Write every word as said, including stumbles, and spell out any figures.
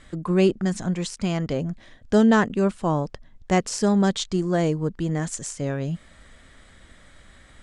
A great misunderstanding, though not your fault, that so much delay would be necessary.